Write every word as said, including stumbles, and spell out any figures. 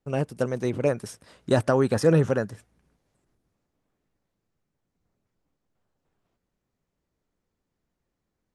personajes totalmente diferentes y hasta ubicaciones diferentes.